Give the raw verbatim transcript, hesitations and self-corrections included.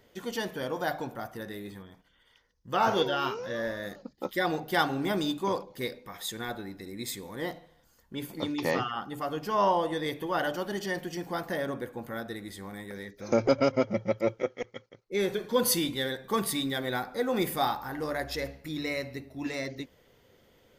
cinquecento euro, vai a comprarti la televisione. Vado da, eh, chiamo, chiamo un mio amico che è appassionato di televisione, mi, okay. mi fa, mi ha fatto, Gio, gli ho detto, guarda, c'ho trecentocinquanta euro per comprare la televisione, gli ho detto. E io ho detto, consigliamela, consigliamela. E lui mi fa, allora c'è P L E D, Q L E D,